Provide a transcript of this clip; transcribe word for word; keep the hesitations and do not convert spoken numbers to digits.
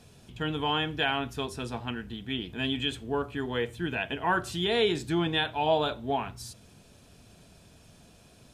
You turn the volume down until it says one hundred D B, and then you just work your way through that. And R T A is doing that all at once.